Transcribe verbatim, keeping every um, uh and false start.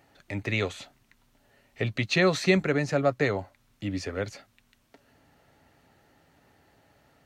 en tríos. El picheo siempre vence al bateo y viceversa.